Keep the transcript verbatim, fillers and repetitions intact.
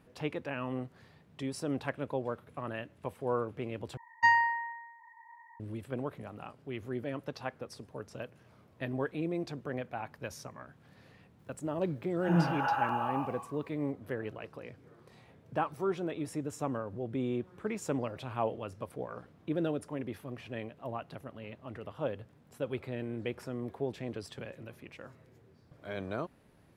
take it down, do some technical work on it before being able to. We've been working on that. We've revamped the tech that supports it, and we're aiming to bring it back this summer. That's not a guaranteed timeline, but it's looking very likely. That version that you see this summer will be pretty similar to how it was before, even though it's going to be functioning a lot differently under the hood, so that we can make some cool changes to it in the future. And now?